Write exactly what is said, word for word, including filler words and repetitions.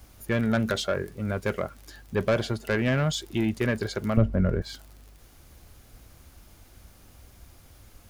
Nació en Lancashire, Inglaterra, de padres australianos y tiene tres hermanos menores.